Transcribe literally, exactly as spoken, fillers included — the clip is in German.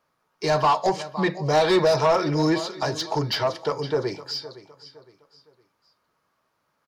Er war oft mit Meriwether Lewis als Kundschafter unterwegs.